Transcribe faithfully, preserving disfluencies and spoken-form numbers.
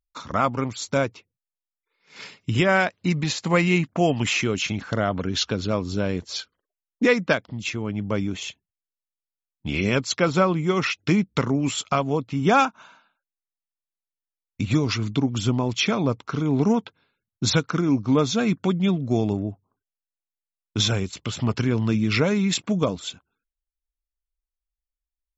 храбрым стать. — Я и без твоей помощи очень храбрый, — сказал заяц. — Я и так ничего не боюсь. — Нет, — сказал еж, — ты трус, а вот я... Еж вдруг замолчал, открыл рот, закрыл глаза и поднял голову. Заяц посмотрел на ежа и испугался.